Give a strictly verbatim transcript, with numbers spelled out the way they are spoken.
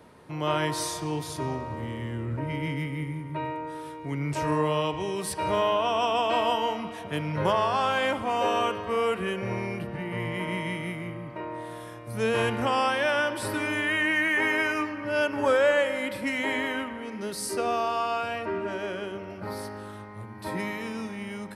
My soul so weary when troubles come and my heart burdened be, then I am still and wait here in the silence